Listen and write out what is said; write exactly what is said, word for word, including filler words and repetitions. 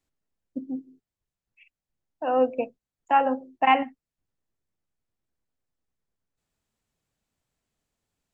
okay, चलो पहले